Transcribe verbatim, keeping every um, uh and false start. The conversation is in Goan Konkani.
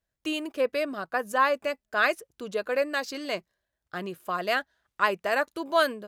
तीन खेपे म्हाका जाय तें कांयच तुजेकडेन नाशिल्लें आनी फाल्यां आयताराक तूं बंद.